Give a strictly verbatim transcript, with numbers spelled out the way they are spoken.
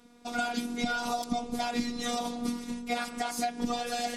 Una niña o un cariño que hasta se puede